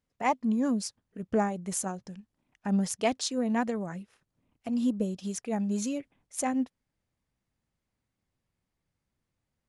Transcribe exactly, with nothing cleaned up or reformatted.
"Bad news," replied the Sultan. "I must get you another wife." And he bade his Grand Vizier send